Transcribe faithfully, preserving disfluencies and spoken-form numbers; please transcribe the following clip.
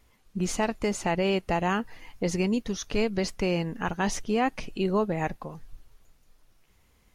Gizarte sareetara ez genituzke besteen argazkiak igo beharko.